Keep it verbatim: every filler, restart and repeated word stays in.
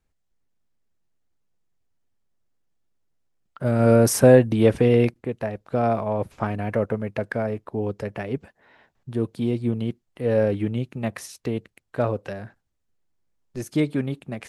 अ, sir DFA एक type का और फाइनाइट ऑटोमेटा का एक वो होता है टाइप, जो कि एक यूनिक यूनिक नेक्स्ट स्टेट का होता है, जिसकी एक यूनिक नेक्स्ट